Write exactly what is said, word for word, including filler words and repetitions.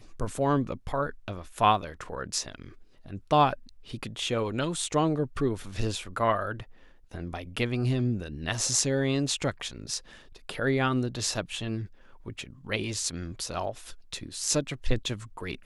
performed the part of a father towards him, and thought he could show no stronger proof of his regard than by giving him the necessary instructions to carry on the deception which had raised himself to such a pitch of great